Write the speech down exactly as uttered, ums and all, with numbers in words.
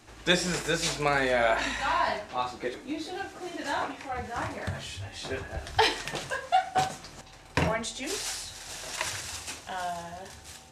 This is this is my uh, oh awesome kitchen. You should have cleaned it out before I got here. I, sh I should have. Orange juice. Uh,